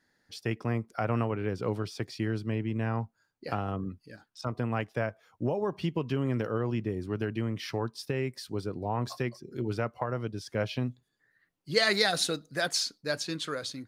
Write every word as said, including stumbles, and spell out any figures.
stake length. I don't know what it is, over six years maybe now. Yeah, um, yeah. Something like that. What were people doing in the early days? Were they doing short stakes? Was it long stakes? Was that part of a discussion? Yeah, yeah. So that's that's interesting.